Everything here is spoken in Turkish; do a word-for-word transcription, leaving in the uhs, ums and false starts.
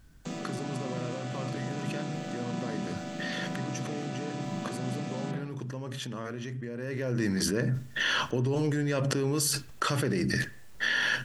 Kızımızla beraber parkta yürürken yanımdaydı. Bir buçuk ay önce kızımızın doğum gününü kutlamak için ailecek bir araya geldiğimizde o doğum günü yaptığımız kafedeydi.